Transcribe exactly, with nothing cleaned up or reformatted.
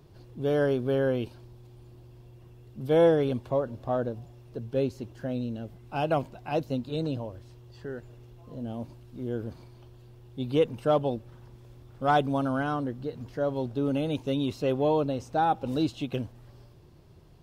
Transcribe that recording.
very, very, very important part of the basic training of, I don't, I think any horse. Sure. You know, you're, you get in trouble riding one around or get in trouble doing anything, you say, whoa, and they stop, and at least you can